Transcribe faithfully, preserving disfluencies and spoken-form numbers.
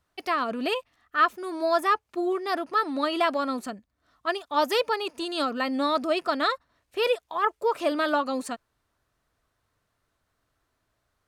केटाहरूले आफ्नो मोजा पूर्ण रूपमा मैला बनाउँछन् अनि अझै पनि तिनीहरूलाई नधोइकन फेरि अर्को खेलमा लगाउँछन्।